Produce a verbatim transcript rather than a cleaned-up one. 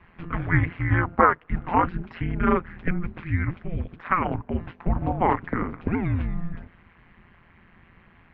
We're here back in Argentina, in the beautiful town of Purmamarca.